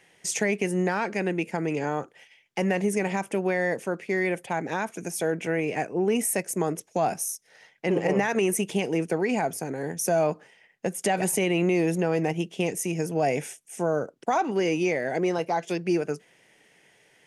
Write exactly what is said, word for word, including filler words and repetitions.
trach is not going to be coming out, and that he's going to have to wear it for a period of time after the surgery, at least six months plus. And mm-hmm. and that means he can't leave the rehab center. So that's devastating yeah. news, knowing that he can't see his wife for probably a year. I mean, like actually be with his